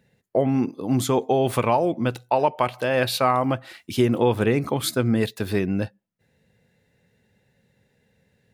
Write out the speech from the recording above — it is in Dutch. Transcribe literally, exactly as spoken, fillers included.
om, om zo overal met alle partijen samen geen overeenkomsten meer te vinden.